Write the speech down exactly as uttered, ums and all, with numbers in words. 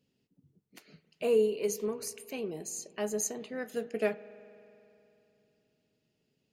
A is most famous as a center of the production